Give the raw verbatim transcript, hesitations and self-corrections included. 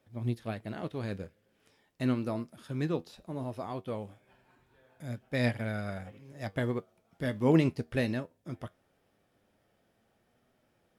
nog niet gelijk een auto hebben. En om dan gemiddeld anderhalve auto uh, per, uh, ja, per, per woning te plannen, een park